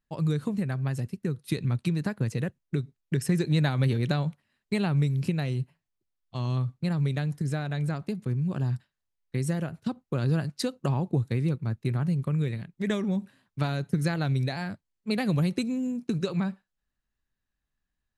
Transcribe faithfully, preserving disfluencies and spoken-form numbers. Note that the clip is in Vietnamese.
mọi người không thể nào mà giải thích được chuyện mà kim tự tháp ở trái đất được được xây dựng như nào, mà hiểu ý tao không? Nghĩa là mình khi này ờ nghĩa là mình đang thực ra đang giao tiếp với gọi là cái giai đoạn thấp của giai đoạn trước đó của cái việc mà tiến hóa thành con người chẳng hạn, biết đâu đúng không? Và thực ra là mình đã mình đang ở một hành tinh tưởng tượng mà.